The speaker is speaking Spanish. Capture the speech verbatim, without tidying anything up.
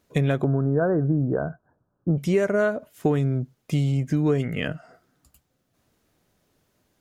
en la comunidad de Villa y Tierra Fuentidueña.